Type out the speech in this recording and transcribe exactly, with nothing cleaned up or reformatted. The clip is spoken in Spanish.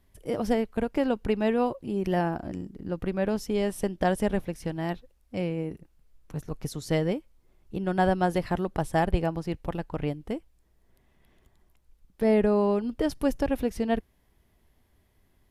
Eh, o sea, creo que lo primero y la, lo primero sí es sentarse a reflexionar, eh, pues lo que sucede y no nada más dejarlo pasar, digamos, ir por la corriente. Pero ¿no te has puesto a reflexionar